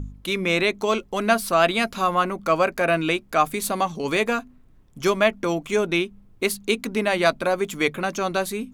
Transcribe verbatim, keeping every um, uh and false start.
ਕੀ ਮੇਰੇ ਕੋਲ ਉਨ੍ਹਾਂ ਸਾਰੀਆਂ ਥਾਵਾਂ ਨੂੰ ਕਵਰ ਕਰਨ ਲਈ ਕਾਫ਼ੀ ਸਮਾਂ ਹੋਵੇਗਾ ਜੋ ਮੈਂ ਟੋਕੀਓ ਦੀ ਇਸ ਇੱਕ ਦਿਨਾ ਯਾਤਰਾ ਵਿੱਚ ਵੇਖਣਾ ਚਾਹੁੰਦਾ ਸੀ?